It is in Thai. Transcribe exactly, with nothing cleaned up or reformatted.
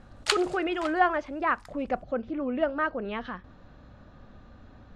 คุณคุยไม่รู้เรื่องนะฉันอยากคุยกับคนที่รู้เรื่องมากกว่านี้ค่ะ